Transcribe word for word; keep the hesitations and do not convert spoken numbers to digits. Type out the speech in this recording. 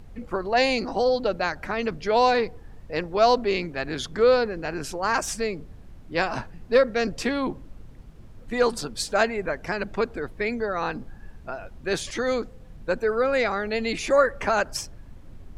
and for laying hold of that kind of joy and well-being that is good and that is lasting. Yeah, there have been two fields of study that kind of put their finger on uh, this truth, that there really aren't any shortcuts